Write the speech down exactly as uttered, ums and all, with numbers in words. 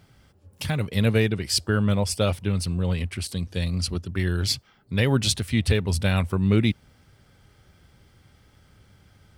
kind of innovative, experimental stuff, doing some really interesting things with the beers. And they were just a few tables down from Moody.